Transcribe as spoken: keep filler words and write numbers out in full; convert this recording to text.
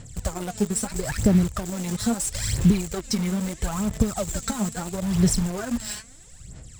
يتعلق بسحب أحكام القانون الخاص بضبط نظام التعاقد أو تقاعد أعضاء مجلس النواب